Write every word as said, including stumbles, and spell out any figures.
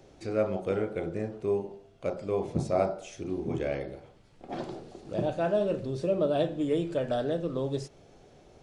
सज़ा मुकर्रर कर दें तो कत्ल व फसाद शुरू हो जाएगा। मेरा ख्याल है अगर दूसरे मज़ाहिब भी यही कर डालें तो लोग इस